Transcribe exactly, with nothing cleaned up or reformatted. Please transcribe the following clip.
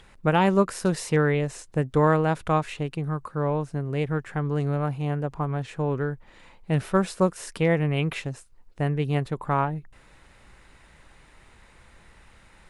But I looked so serious that Dora left off shaking her curls and laid her trembling little hand upon my shoulder, and first looked scared and anxious, then began to cry.